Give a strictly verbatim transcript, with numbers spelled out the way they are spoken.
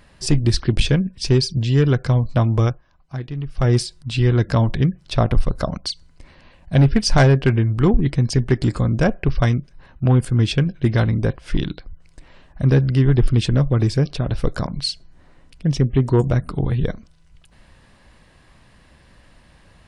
Basic description says G L account number identifies G L account in chart of accounts. And if it's highlighted in blue, you can simply click on that to find more information regarding that field. And that gives you a definition of what is a chart of accounts. You can simply go back over here.